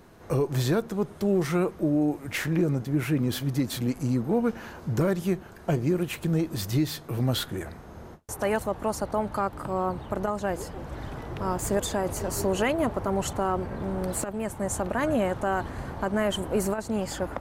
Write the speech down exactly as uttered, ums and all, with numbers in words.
Взятого тоже у члена движения свидетелей Иеговы Дарьи Аверочкиной здесь, в Москве. Встает вопрос о том, как продолжать совершать служение, потому что совместные собрания – это одна из важнейших